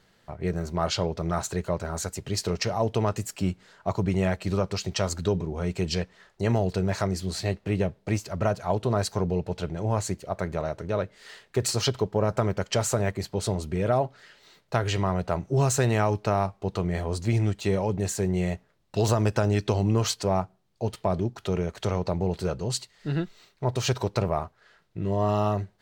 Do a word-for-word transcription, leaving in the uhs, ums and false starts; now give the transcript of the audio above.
A jeden z maršalov tam nastriekal ten hasiaci prístroj, čo je automaticky akoby nejaký dodatočný čas k dobru, hej, keďže nemohol ten mechanizmus hneď prísť a, prísť a brať auto, najskôr bolo potrebné uhasiť a tak ďalej a tak ďalej. Keď sa všetko porátame, tak čas sa nejakým spôsobom zbieral, takže máme tam uhasenie auta, potom jeho zdvihnutie, odnesenie, pozametanie toho množstva odpadu, ktoré, ktorého tam bolo teda dosť. Mm-hmm. No to všetko trvá. No a